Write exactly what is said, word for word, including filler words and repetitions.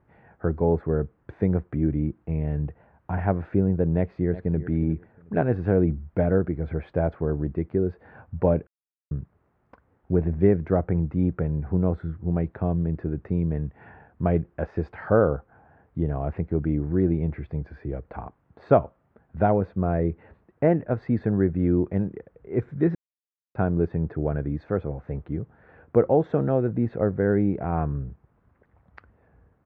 Her goals were a thing of beauty, and I have a feeling that next year is going to be not necessarily better because her stats were ridiculous, but with Viv dropping deep and who knows who, who might come into the team and might assist her, you know, I think it'll be really interesting to see up top. So that was my end of season review. And if this is the time listening to one of these, first of all, thank you. But also know that these are very, um,